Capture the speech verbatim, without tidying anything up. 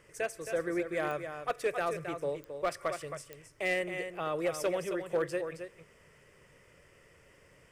successful. So every week we have up to a thousand people who ask questions, and uh, we have someone who records it.